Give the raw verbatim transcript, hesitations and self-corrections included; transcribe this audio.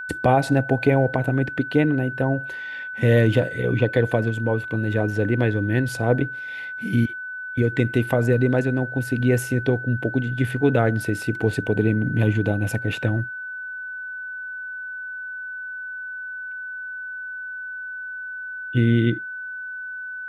espaço, né? Porque é um apartamento pequeno, né? Então, é, já, eu já quero fazer os móveis planejados ali, mais ou menos, sabe? E, e eu tentei fazer ali, mas eu não consegui, assim, eu tô com um pouco de dificuldade. Não sei se você poderia me ajudar nessa questão. E